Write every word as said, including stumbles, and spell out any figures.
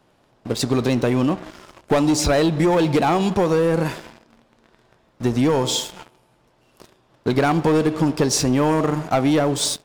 Versículo treinta y uno. Cuando Israel vio el gran poder de Dios, el gran poder con que el Señor había